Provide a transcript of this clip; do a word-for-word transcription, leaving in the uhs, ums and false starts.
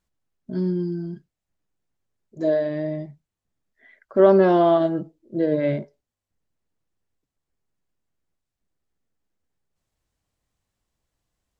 음, 네. 그러면, 네.